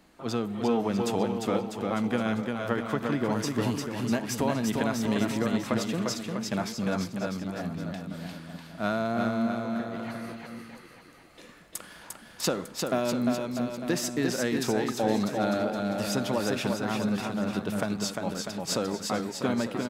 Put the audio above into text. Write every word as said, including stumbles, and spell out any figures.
It was a whirlwind tour, but I'm going to very quickly go on to the next one, and you can ask me if you've got any questions. You can ask me them. them. Uh, So, um, um, this is a talk on uh, decentralization and uh, the defense of it. So I'm going to make it